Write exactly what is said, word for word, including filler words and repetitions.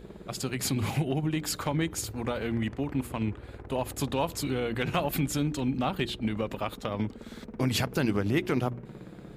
Asterix und Obelix Comics, wo da irgendwie Boten von Dorf zu Dorf zu, äh, gelaufen sind und Nachrichten überbracht haben. Und ich habe dann überlegt und habe